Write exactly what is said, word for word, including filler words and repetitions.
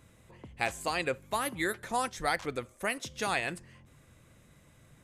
has signed a five-year contract with the French giant